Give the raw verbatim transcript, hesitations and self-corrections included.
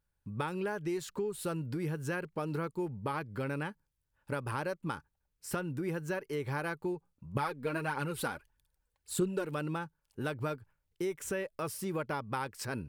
बाङ्लादेशको सन् दुई हजार पन्ध्रको बाघ गणना र भारतमा सन् दुई हजार एघारको बाघ गणनाअनुसार सुन्दरवनमा लगभग एक सय अस्सीवटा बाघ छन्।